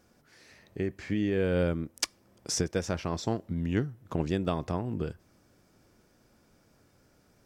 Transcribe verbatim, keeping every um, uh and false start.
Et puis, euh, c'était sa chanson « Mieux » qu'on vient d'entendre.